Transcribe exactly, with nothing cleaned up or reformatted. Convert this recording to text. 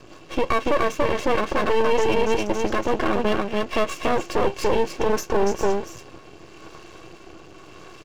He often also also often always in the Singapore government has helped to achieve those goals.